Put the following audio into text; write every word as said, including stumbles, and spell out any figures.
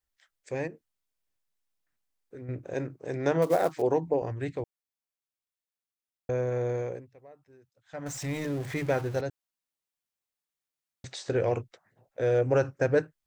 فاهم؟ إن إن إنما بقى في أوروبا وأمريكا، آه، أنت بعد خمس سنين وفي بعد ثلاث تشتري أرض، آه، مرتبات